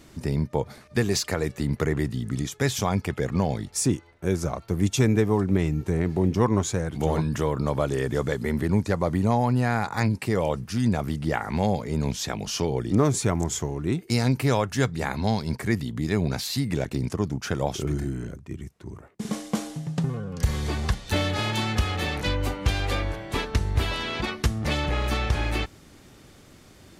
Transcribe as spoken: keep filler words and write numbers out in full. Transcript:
tempo delle scalette imprevedibili, spesso anche per noi. Sì, esatto, vicendevolmente. Buongiorno Sergio. Buongiorno Valerio. Beh, benvenuti a Babilonia. Anche oggi navighiamo e non siamo soli. Non siamo soli. E anche oggi abbiamo, incredibile, una sigla che introduce l'ospite. Uh, addirittura.